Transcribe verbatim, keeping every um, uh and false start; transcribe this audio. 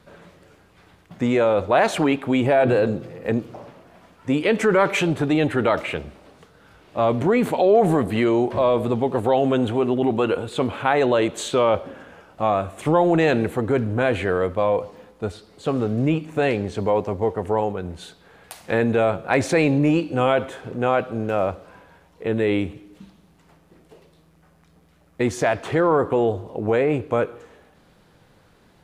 The uh, last week we had an, an, the introduction to the introduction. A brief overview of the book of Romans with a little bit of some highlights uh, uh, thrown in for good measure about the, some of the neat things about the book of Romans. And uh, I say neat, not not in, uh, in a a satirical way, but